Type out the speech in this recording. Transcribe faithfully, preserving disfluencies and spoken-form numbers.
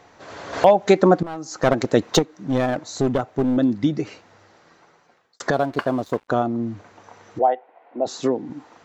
Oke teman-teman, sekarang kita ceknya sudah pun mendidih. Sekarang kita masukkan white mushroom.